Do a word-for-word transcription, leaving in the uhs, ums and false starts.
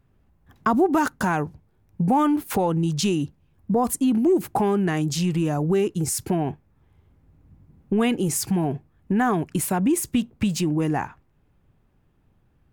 Abubakar born for Niger but e move come Nigeria where e spawn when e small. Now e sabi speak Pidgin wella.